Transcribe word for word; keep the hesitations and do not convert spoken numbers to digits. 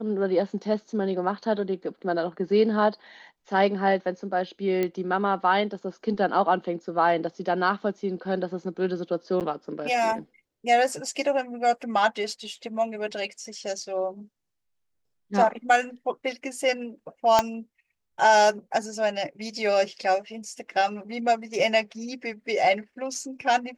oder die ersten Tests, die man die gemacht hat und die, die man dann auch gesehen hat, zeigen halt, wenn zum Beispiel die Mama weint, dass das Kind dann auch anfängt zu weinen, dass sie dann nachvollziehen können, dass das eine blöde Situation war zum Beispiel. Ja, ja das, das geht auch irgendwie automatisch, die Stimmung überträgt sich ja so. Ja. So habe ich mal ein Bild gesehen von, äh, also so ein Video, ich glaube auf Instagram, wie man die Energie be- beeinflussen kann, die